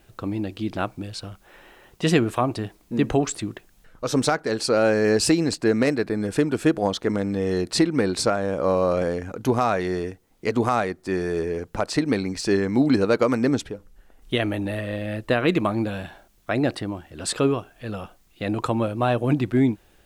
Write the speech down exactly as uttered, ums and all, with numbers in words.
komme ind og give et nap med. Så det ser vi frem til. Mm. Det er positivt. Og som sagt, altså senest mandag den femte februar skal man øh, tilmelde sig, og øh, du har, øh, ja, du har et øh, par tilmeldingsmuligheder. Hvad gør man nemmest, Per? Jamen, øh, der er rigtig mange, der ringer til mig, eller skriver, eller ja, nu kommer jeg meget rundt i byen.